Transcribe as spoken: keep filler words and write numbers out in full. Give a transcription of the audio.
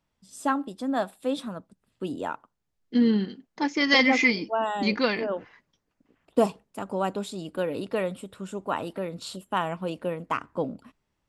相比，真的非常的不不一样。嗯，到现在就在国是一一外，对个人。对，在国外都是一个人，一个人去图书馆，一个人吃饭，然后一个人打工。